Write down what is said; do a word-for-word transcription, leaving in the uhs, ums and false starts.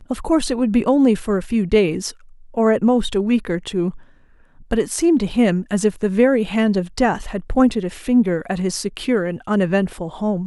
Of course it would be only for a few days, or at most a week or two, but it seemed to him as if the very hand of death had pointed a finger at his secure and uneventful home.